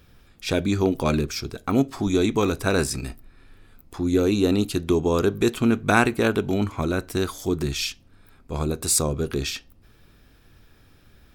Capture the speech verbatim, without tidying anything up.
شبیه اون قالب شده. اما پویایی بالاتر از اینه. پویایی یعنی که دوباره بتونه برگرده به اون حالت خودش، به حالت سابقش.